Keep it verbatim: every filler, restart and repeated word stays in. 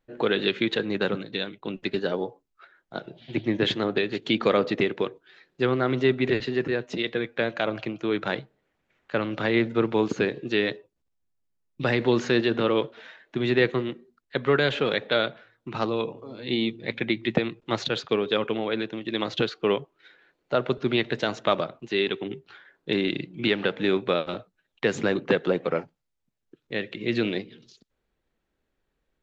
করে যে ফিউচার নির্ধারণে যে আমি কোন দিকে যাব, আর দিক নির্দেশনাও দেয় যে কি করা উচিত এরপর। যেমন আমি যে বিদেশে যেতে যাচ্ছি এটার একটা কারণ কিন্তু ওই ভাই। কারণ ভাই একবার বলছে যে, ভাই বলছে যে ধরো তুমি যদি এখন অ্যাব্রোডে আসো একটা ভালো এই একটা ডিগ্রিতে মাস্টার্স করো, যে অটোমোবাইলে তুমি যদি মাস্টার্স করো, তারপর তুমি একটা চান্স পাবা যে এরকম এই বিএমডাব্লিউ বা টেসলা অ্যাপ্লাই করার, এই আর কি, এই জন্যই।